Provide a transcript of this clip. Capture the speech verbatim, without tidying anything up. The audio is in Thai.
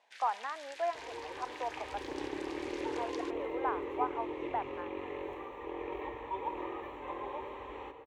ก่อนหน้านี้ก็ยังเห็นเขาทำตัวปกติใครจะไปรู้ล่ะว่าเขาคิดแบบนั้น